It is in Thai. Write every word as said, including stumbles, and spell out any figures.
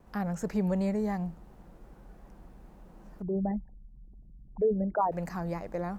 อ่านหนังสือพิมพ์วันนี้หรือยังดูไหมดูมันกลายเป็นข่าวใหญ่ไปแล้ว